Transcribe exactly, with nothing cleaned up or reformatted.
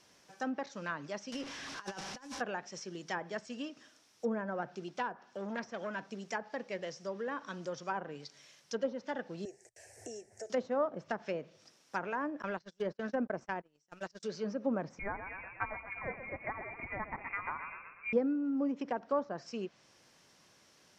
Tant personal, ja sigui adaptant per l'accessibilitat, ja sigui una nova activitat o una segona activitat perquè desdobla amb dos barris. Tot això està recollit i tot això està fet parlant amb les associacions d'empresaris, amb les associacions de comerciants. I hem modificat coses, sí.